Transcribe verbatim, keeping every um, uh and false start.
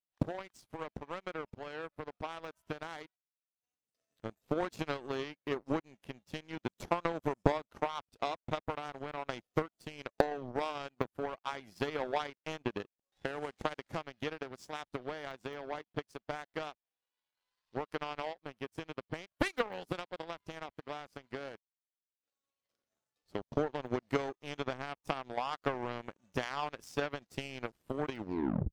points for a perimeter player for the Pilots tonight. Unfortunately, it wouldn't continue. The turnover bug cropped up. Pepperdine went on a thirteen oh run before Isaiah White ended it. Harewood tried to come and get it. It was slapped away. Isaiah White picks it back up. Working on Altman, gets into the paint. Finger rolls it up with the left hand off the glass and good. So Portland would go into the halftime locker room down seventeen forty-one.